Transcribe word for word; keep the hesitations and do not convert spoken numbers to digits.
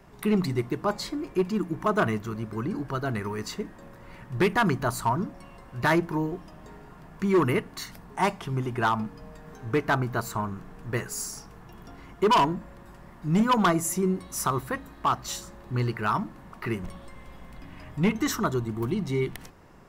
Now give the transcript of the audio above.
ক্রিমটি দেখতে পাচ্ছেন, এটির উপাদানে যদি বলি, উপাদানে রয়েছে বেটামিথাসন ডাইপ্রোপিওনেট এক মিলিগ্রাম বেটামিথাসন বেস এবং নিওমাইসিন সালফেট পাঁচ মিলিগ্রাম ক্রিম। নির্দেশনা যদি বলি যে